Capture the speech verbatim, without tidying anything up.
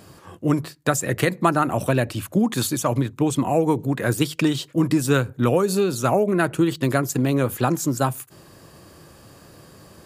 Und das erkennt man dann auch relativ gut. Das ist auch mit bloßem Auge gut ersichtlich. Und diese Läuse saugen natürlich eine ganze Menge Pflanzensaft.